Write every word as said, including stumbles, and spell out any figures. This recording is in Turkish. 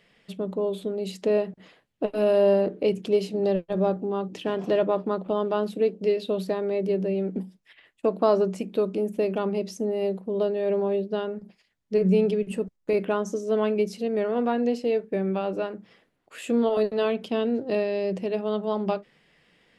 Çalışmak olsun işte eee, etkileşimlere bakmak, trendlere bakmak falan. Ben sürekli sosyal medyadayım. Çok fazla TikTok, Instagram hepsini kullanıyorum. O yüzden dediğin gibi çok ekransız zaman geçiremiyorum. Ama ben de şey yapıyorum bazen. Kuşumla oynarken eee, telefona falan